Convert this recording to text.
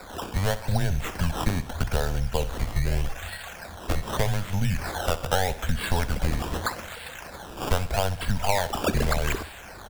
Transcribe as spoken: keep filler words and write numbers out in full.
Rough winds do ache the darling buds of May, and summer's leaf hath all too short a day. Sometime too hot, denieth,